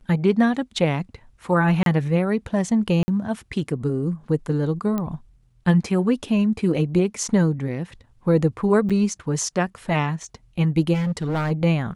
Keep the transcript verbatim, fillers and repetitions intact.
I did not object, for I had a very pleasant game of peekaboo with the little girl, until we came to a big snowdrift where the poor beast was stuck fast and began to lie down.